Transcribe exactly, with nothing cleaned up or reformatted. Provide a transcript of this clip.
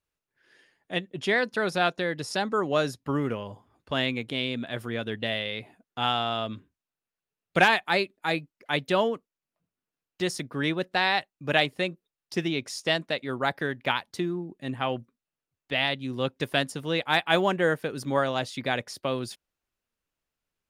And Jared throws out there, December was brutal, playing a game every other day. Um, but I, I, I, I don't disagree with that. But I think to the extent that your record got to and how bad you look defensively, I, I wonder if it was more or less you got exposed